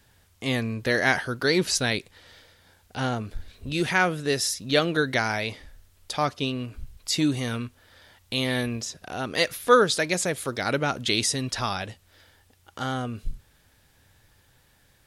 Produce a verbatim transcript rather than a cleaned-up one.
and they're at her gravesite, um, you have this younger guy talking to him, and um, at first, I guess I forgot about Jason Todd. Um,